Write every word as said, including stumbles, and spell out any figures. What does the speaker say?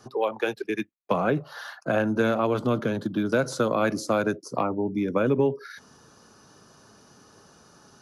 or I'm going to let it by. And uh, I was not going to do that, so I decided I will be available.